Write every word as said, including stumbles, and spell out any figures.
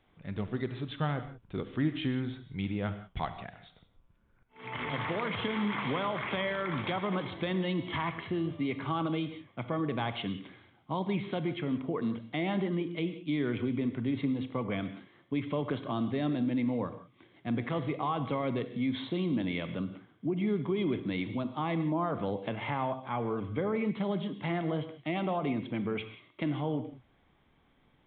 And don't forget to subscribe to the Free to Choose Media Podcast. Abortion, welfare, government spending, taxes, the economy, affirmative action. All these subjects are important, and in the eight years we've been producing this program, we focused on them and many more. And because the odds are that you've seen many of them, would you agree with me when I marvel at how our very intelligent panelists and audience members can hold